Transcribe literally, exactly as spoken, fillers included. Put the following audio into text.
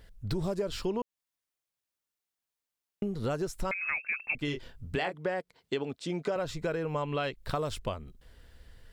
দু হাজার ষোলো রাজস্থান ব্ল্যাক ব্যাক এবং চিঙ্কারা শিকারের মামলায় খালাস পান।